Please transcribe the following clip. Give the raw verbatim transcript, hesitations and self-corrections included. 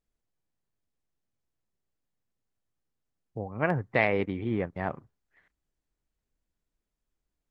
โหก็น่าสนใจดีพี่แบบเนี้ย